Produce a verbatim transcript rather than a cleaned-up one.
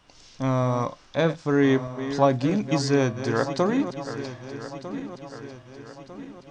Uh, every plugin is a directory.